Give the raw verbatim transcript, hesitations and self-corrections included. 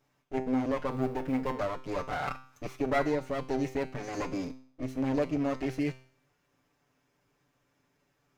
फिर महिला का भूत देखने का दावा किया था। इसके बाद यह अफवाह तेजी से फैलने लगी। इस महिला की मौत इसी